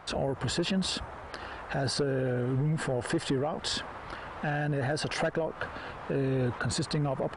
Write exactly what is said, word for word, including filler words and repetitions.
or positions, has uh, room for fifty routes, and it has a track log uh, consisting of up